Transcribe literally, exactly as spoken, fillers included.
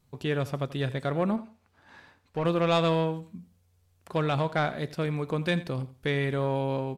quiero zapatillas de carbono. Por otro lado, con las Hoka estoy muy contento, pero